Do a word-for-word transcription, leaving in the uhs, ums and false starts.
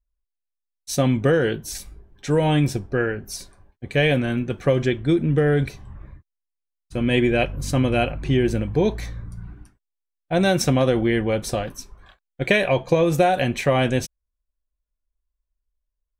some birds, drawings of birds. Okay, and then the Project Gutenberg. So maybe that some of that appears in a book. And then some other weird websites. Okay, I'll close that and try this.